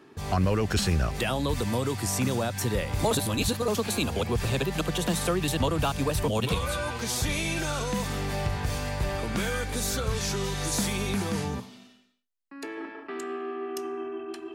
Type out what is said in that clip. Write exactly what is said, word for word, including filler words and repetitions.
on Moto Casino. Download the Moto Casino app today. Moses Nunez, Moto Casino. Void where prohibited. No purchase necessary. Visit moto dot U S for more details. Moto Casino. America's Social Casino.